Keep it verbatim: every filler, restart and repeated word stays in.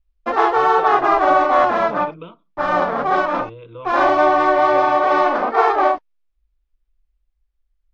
بحبها اللي هو